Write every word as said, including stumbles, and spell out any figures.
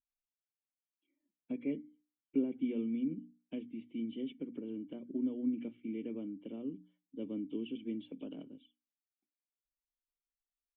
Aquest platihelmint es distingeix per presentar una única filera ventral de ventoses ben separades.